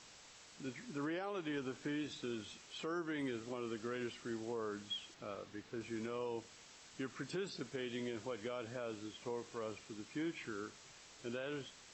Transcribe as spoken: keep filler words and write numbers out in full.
The, the reality of the feast is serving is one of the greatest rewards uh, because you know you're participating in what God has in store for us for the future, and that is